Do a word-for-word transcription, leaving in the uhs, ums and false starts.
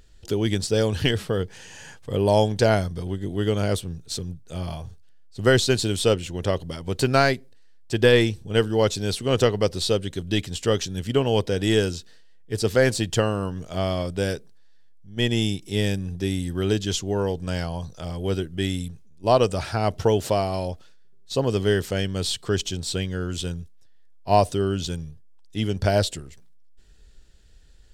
that we can stay on here for for a long time, but we, we're going to have some some uh, some very sensitive subjects we're going to talk about. But tonight, today, whenever you're watching this, we're going to talk about the subject of deconstruction. If you don't know what that is, it's a fancy term uh, that many in the religious world now, uh, whether it be a lot of the high-profile, some of the very famous Christian singers and authors and even pastors,